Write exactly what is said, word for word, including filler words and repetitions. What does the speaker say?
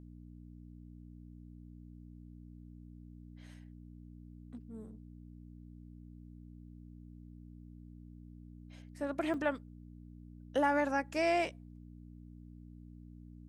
Ujú. O sea, por ejemplo, la verdad que